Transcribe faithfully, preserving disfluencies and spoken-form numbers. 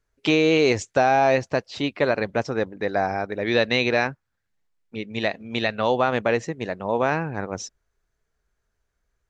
que está esta chica, la reemplazo de, de la, de la viuda negra, Mi- Mila- Milanova, me parece, Milanova, algo así.